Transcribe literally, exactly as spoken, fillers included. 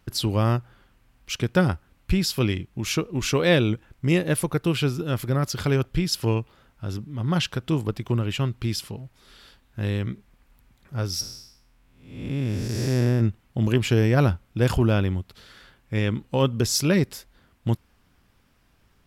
בצורה שקטה, peacefully. הוא, ש... הוא שואל, מי, איפה כתוב שההפגנה צריכה להיות peaceful? אז ממש כתוב בתיקון הראשון peaceful. אז אומרים שיאללה, לכו לאלימות. עוד בסלייט,